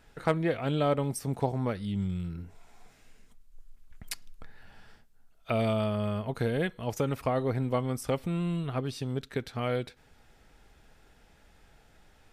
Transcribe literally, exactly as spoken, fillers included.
Da kam die Einladung zum Kochen bei ihm. Äh, okay. Auf seine Frage hin, wann wir uns treffen, habe ich ihm mitgeteilt,